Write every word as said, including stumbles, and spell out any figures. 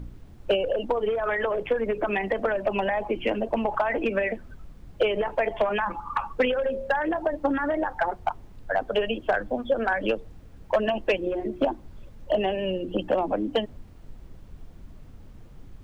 Eh, él podría haberlo hecho directamente, pero él tomó la decisión de convocar y ver eh, las personas, priorizar las personas de la casa, para priorizar funcionarios con experiencia en el sistema penitenciario.